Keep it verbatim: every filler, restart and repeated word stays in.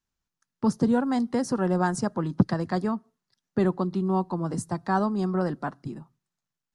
Posteriormente, su relevancia política decayó, pero continuó como destacado miembro del partido.